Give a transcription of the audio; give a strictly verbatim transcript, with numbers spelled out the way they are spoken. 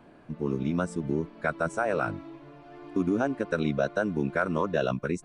empat puluh lima subuh, kata Saelan. Tuduhan keterlibatan Bung Karno dalam peristiwa